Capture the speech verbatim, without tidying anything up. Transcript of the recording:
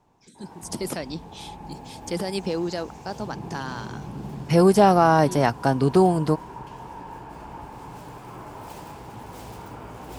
재산이. 재산이 배우자가 더 많다. 배우자가 이제 음, 약간 노동운동